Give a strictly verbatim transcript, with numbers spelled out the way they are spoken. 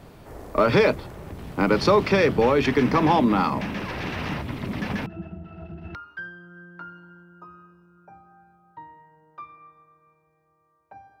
A hit. And it's okay, boys. You can come home now.